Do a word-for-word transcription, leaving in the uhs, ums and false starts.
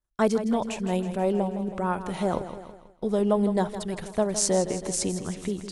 I did not remain very long on the brow of the hill, although long enough to make a thorough survey of the scene at my feet.